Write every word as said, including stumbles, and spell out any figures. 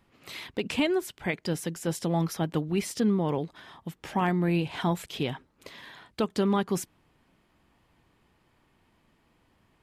But can this practice exist alongside the Western model of primary health care? Doctor Michael